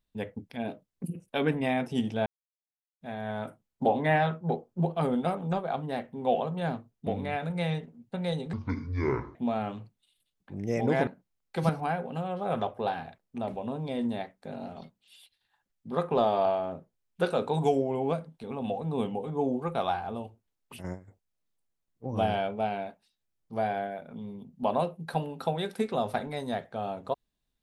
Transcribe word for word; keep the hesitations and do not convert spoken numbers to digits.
Nhạc à, ở bên Nga thì là à, bọn Nga bộ, bộ ừ, nó nói về âm nhạc ngộ lắm nha. Bọn Ừ. Nga nó nghe nó nghe những cái nhạc mà Nghe bọn nuốt không. Nga, cái văn hóa của nó rất là độc lạ, là bọn nó nghe nhạc ờ, rất là rất là có gu luôn á, kiểu là mỗi người mỗi gu rất là lạ luôn. À, đúng rồi. Và và và ừm, bọn nó không không nhất thiết là phải nghe nhạc ờ, có